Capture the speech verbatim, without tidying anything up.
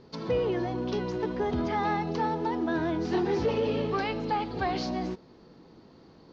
Feeling keeps the good times on my mind. Summer's Eve brings back freshness.